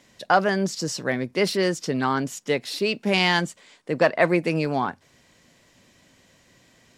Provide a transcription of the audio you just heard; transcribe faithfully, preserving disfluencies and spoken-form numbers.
ovens to ceramic dishes to non-stick sheet pans. They've got everything you want.